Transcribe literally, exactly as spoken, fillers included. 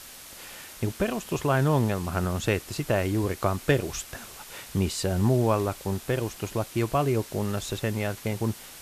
Niin perustuslain ongelmahan on se, että sitä ei juurikaan perustella missään muualla kuin perustuslakivaliokunnassa sen jälkeen, kun